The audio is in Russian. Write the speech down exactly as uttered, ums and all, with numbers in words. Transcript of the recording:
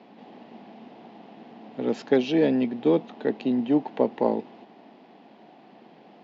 расскажи анекдот как индюк попал